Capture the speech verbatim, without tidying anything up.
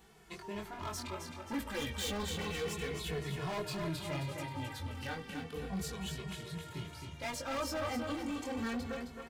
Ik ben er van Ascot. We've created short videos demonstrating how to use drama techniques with young people on social issues. There's also an in-detail handbook